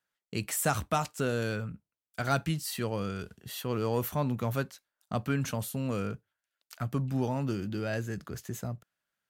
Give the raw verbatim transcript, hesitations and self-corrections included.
et que ça reparte euh, rapide sur, euh, sur le refrain. Donc en fait, un peu une chanson euh, un peu bourrin de, de A à Z, quoi. C'était ça.